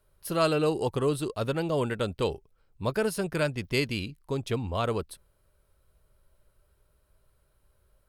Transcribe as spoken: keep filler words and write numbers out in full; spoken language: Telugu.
సంవత్సరాలలో ఒక రోజు అదనంగా ఉండటంతో మకర సంక్రాంతి తేదీ కొంచెం మారవచ్చు.